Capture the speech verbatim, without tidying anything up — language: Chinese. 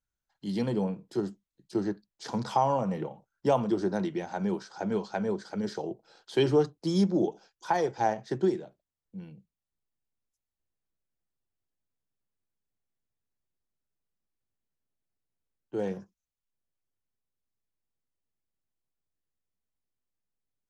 已经那种就是就是成汤了那种，要么就是它里边还没有还没有还没有还没熟。所以说第一步拍一拍是对的。嗯。对。